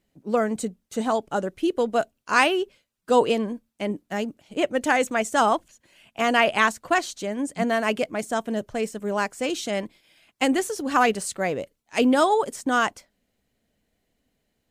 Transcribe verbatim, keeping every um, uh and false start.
learn to, to help other people, but I go in and I hypnotize myself and I ask questions and then I get myself in a place of relaxation. And this is how I describe it. I know it's not